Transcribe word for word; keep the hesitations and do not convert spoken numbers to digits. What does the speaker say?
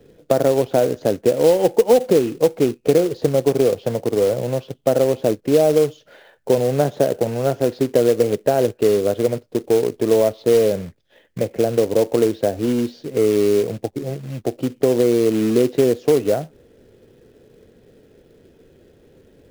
espárragos salteados. Oh, ok, ok, creo se me ocurrió, se me ocurrió, ¿eh? Unos espárragos salteados con una, con una salsita de vegetales que básicamente tú, tú lo haces mezclando brócolis, ajís, eh, un, poqu un poquito de leche de soya.